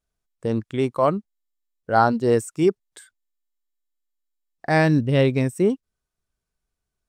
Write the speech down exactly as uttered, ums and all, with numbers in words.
Then click on run the script, and here you can see